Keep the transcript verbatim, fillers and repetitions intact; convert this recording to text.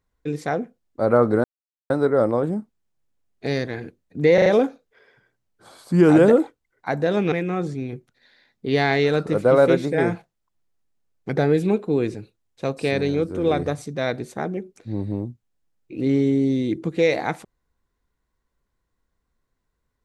ele sabe? Era grande, era a loja? Era dela, Sim, a, a de- dela? a dela não, menorzinha. E aí ela A teve que dela era de quê? fechar da mesma coisa, só que era Sim, em outro lado entendi. da cidade, sabe? Uhum. E porque a